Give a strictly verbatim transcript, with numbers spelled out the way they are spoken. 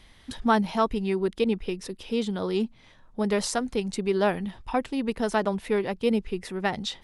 mind helping you with guinea pigs occasionally when there's something to be learned, partly because I don't fear a guinea pig's revenge,